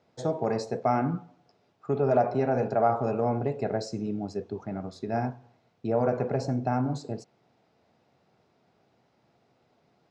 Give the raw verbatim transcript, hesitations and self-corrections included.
por este pan, fruto de la tierra del trabajo del hombre que recibimos de tu generosidad, y ahora te presentamos el